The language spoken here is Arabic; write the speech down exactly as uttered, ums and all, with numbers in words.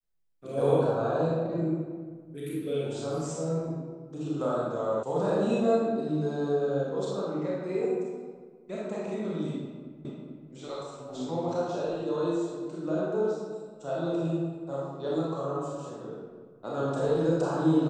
اللي هو كان عامل بيكي بلايندرز. مسلسل بيكي بلايندر، فهو تقريبا ال- الاوسكار اللي جت ديت جت تكريما ليه، مش اكتر، عشان هو ما خدش اي جوائز في بيكي بلايندرز. فقال لك ايه، طب يلا نكرمه في الفيلم ده. انا متهيألي ده التحليل